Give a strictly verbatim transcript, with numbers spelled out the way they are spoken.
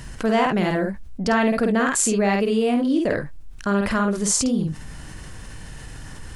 For that matter, Dinah could not see Raggedy Ann either, on account of the steam.